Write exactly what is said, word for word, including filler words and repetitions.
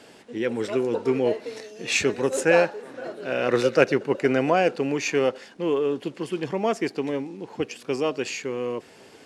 Я, можливо, думав, що про це результатів поки немає, тому що ну, тут присутня громадськість, тому я хочу сказати, що